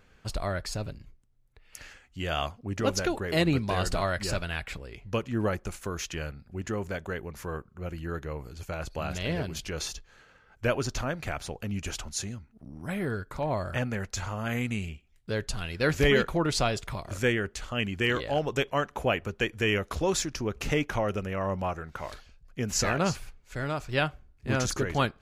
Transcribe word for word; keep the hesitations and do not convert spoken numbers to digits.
Mazda R X seven. Yeah, we drove Let's that great one. Let's go any Mazda R X seven, yeah. actually. But you're right, the first gen. We drove that great one for about a year ago as a fast blast. Man. And it was just, that was a time capsule, and you just don't see them. Rare car. And they're tiny. They're tiny. They're they three-quarter sized car. They are tiny. They are yeah. almost. They aren't quite, but they, they are closer to a K car than they are a modern car in size. Fair enough. Fair enough. Yeah. Yeah, that's a good point.